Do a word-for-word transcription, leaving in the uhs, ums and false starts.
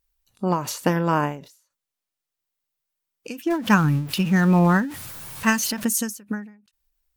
lost their lives. If you're dying to hear more past episodes of Murdered